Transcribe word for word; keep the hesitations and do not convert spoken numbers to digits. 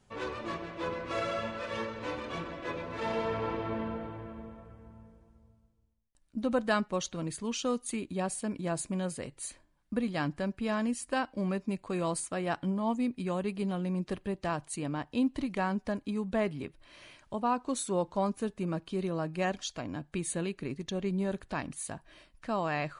Dobar dan, poštovani slušaoci, ja sam Jasmina Zec. Briljantan pijanista, umetnik koji osvaja novim i originalnim interpretacijama, intrigantan i ubedljiv. Ovako su o koncertima Kirila Gershtajna pisali kritičari New York Timesa. Kao eho